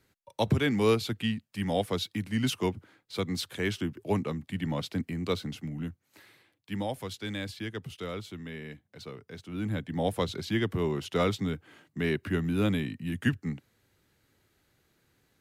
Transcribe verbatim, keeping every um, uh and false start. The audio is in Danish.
og på den måde så give Dimorphos et lille skub, så dens kredsløb rundt om Didymos, den ændres en smule. Dimorphos, den er cirka på størrelse med, altså asteroiden her, Dimorphos er cirka på størrelsen med pyramiderne i Egypten.